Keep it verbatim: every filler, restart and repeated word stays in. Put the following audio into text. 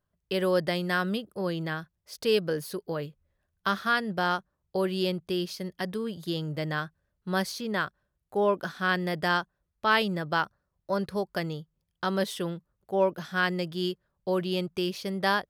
aerodynamic ꯑꯣꯏꯅ ꯁ꯭ꯇꯦꯕꯜꯁꯨ ꯑꯣꯏ, ꯑꯍꯥꯟꯕ ꯑꯣꯔꯤꯌꯦꯟꯇꯦꯁꯟ ꯑꯗꯨ ꯌꯦꯡꯗꯅ ꯃꯁꯤꯅ ꯀꯣꯔꯛ ꯍꯥꯟꯅꯗ ꯄꯥꯏꯅꯕ ꯑꯣꯟꯊꯣꯛꯀꯅꯤ ꯑꯃꯁꯨꯡ ꯀꯣꯔꯛ ꯍꯥꯟꯅꯒꯤ ꯑꯣꯔꯤꯌꯦꯟꯇꯦꯁꯟꯗ